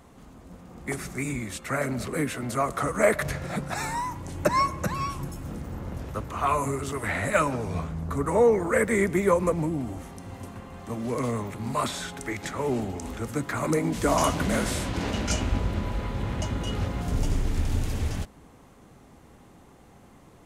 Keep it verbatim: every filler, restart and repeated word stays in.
If these translations are correct, the powers of hell could already be on the move. The world must be told of the coming darkness.